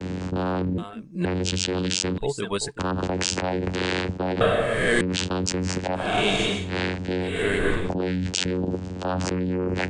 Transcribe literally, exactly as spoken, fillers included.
Um, um, not necessarily simple. There was a complex side of it, responses that way to offer you